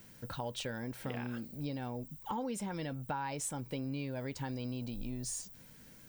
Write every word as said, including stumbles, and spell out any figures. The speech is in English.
culture and from, yeah. you know, always having to buy something new every time they need to use